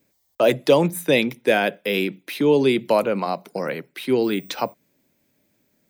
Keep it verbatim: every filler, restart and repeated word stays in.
I don't think that a purely bottom-up or a purely top